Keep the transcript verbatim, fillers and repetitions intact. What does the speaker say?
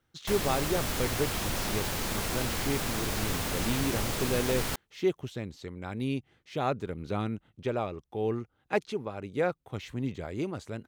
چھِ واریاہ بٔڑۍ بٔڑۍ شخصیت مثلاً شیخ نور الدین ولی رحمۃ اللہ علیہ، شیخ حسین سمنانی، شاد رمضان، جلال کول اَتہِ چھِ واریاہ خۄشوٕنہِ جایہِ مثلاً